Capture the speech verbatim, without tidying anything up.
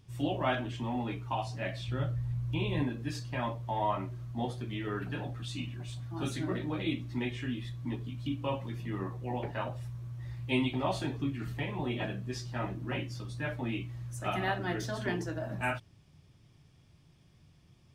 fluoride, which normally costs extra, and a discount on most of your dental procedures. Awesome. So it's a great way to make sure you, you keep up with your oral health. And you can also include your family at a discounted rate. So it's definitely... So I can uh, add my children to this. Absolutely.